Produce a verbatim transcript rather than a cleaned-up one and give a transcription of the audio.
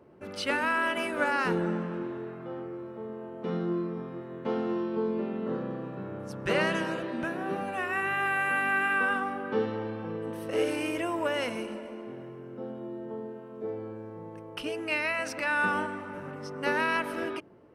Johnny Ride. It's better to burn out and fade away. The king has gone, but he's not forgiven.